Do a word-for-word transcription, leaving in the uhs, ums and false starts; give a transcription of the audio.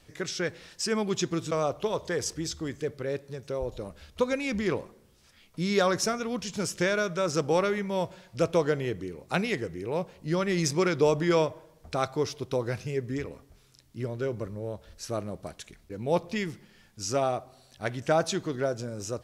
krše sve moguće procedure, to, te spiskovi, te pretnje, te ovo, te ono. Toga nije bilo. I Aleksandar Vučić nas tera da zaboravimo da toga nije bilo. A nije ga bilo i on je izbore dobio tako što toga nije bilo. I onda je obrnuo stvar naopačke. Motiv za agitaciju kod građana, za